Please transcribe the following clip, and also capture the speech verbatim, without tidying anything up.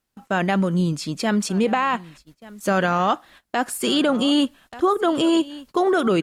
vào năm một nghìn chín trăm chín mươi ba. Do đó, bác sĩ đông y, thuốc đông y cũng được đổi